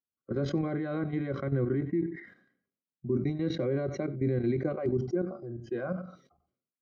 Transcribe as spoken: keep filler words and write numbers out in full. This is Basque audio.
Osasungarria da nire jan-neurritik burdinez aberatsak diren elikagai guztiak kentzea?